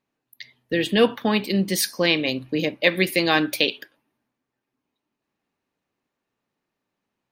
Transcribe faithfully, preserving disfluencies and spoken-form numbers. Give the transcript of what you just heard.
There's no point in disclaiming, we have everything on tape.